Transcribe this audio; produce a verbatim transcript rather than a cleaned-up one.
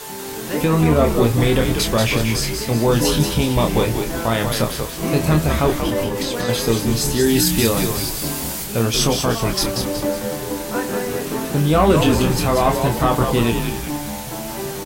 filling it up with made-up expressions and words he came up with by himself. The attempt to help people express those mysterious feelings that are so hard to explain. The neologisms have often fabricated